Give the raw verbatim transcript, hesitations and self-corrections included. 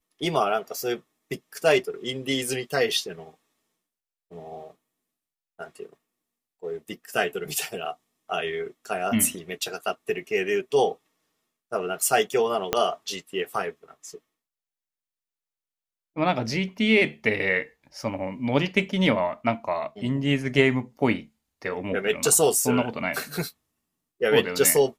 今はなんかそういうビッグタイトル、インディーズに対しての、この、なんていうの、こういうビッグタイトルみたいな、ああいう開発費めっちゃかかってる系で言うと、うん、多分なんか最強なのが ジーティーエーファイブ なんですよ。でもなんか ジーティーエーって、そのノリ的にはなんかインディーズゲームっぽいって思うけど、うん、いやめっちゃそうっすよ、ね、そんなことない。いやめっちゃそうっ